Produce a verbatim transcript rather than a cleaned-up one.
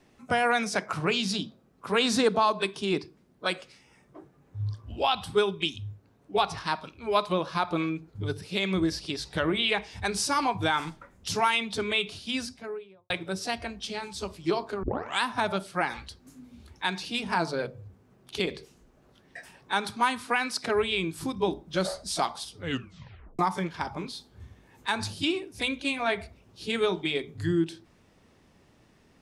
Parents are crazy, crazy about the kid. Like, what will be? What happen? What will happen with him, with his career? And some of them trying to make his career like the second chance of your career. I have a friend, and he has a kid. And my friend's career in football just sucks. Nothing happens. And he thinking like he will be a good